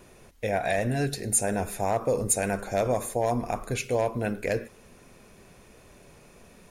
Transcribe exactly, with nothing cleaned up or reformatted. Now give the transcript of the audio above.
Er ähnelt in seiner Farbe und seiner Körperform abgestorbenen Gelb